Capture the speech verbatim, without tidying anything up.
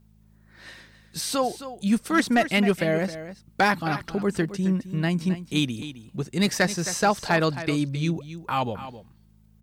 So, so you first you met first Andrew, met Farriss, Andrew Farriss back on October thirteenth, nineteen eighty, with INXS's self-titled debut album. album.